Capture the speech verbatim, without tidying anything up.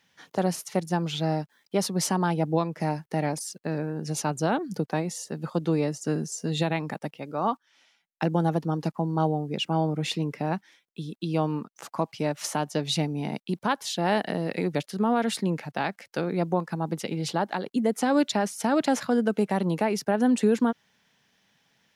Teraz stwierdzam, że ja sobie sama jabłonkę teraz y, zasadzę, tutaj z, wyhoduję z, z ziarenka takiego, albo nawet mam taką małą, wiesz, małą roślinkę i, i ją wkopię, wsadzę w ziemię i patrzę, y, wiesz, to jest mała roślinka, tak, to jabłonka ma być za ileś lat, ale idę cały czas, cały czas chodzę do piekarnika i sprawdzam, czy już mam